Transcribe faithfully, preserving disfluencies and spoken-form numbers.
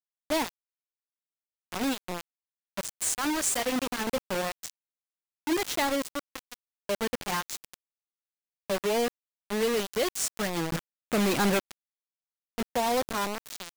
Then, as the sun was setting behind the forest, and the shadows were over the pasture, the wolves really did spring from the undergrowth and fall upon the sheep.